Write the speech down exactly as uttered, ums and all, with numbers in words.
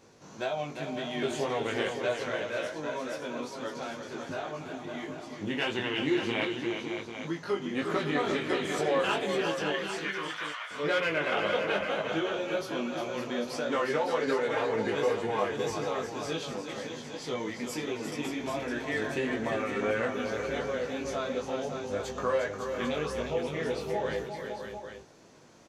That one can be used. This one over here. That's right. That's where we want to spend most of our time. That one can be used. You guys are going to use that. We could use it. You could use it for... No, no, no, no, no, no. Do it in this one. I want to be upset. No, you don't want to do it in that one because why? This is our positional training. So you can see there's a T V monitor here. T V monitor there. There's a camera inside the hole. That's correct. You notice the hole here is four acres.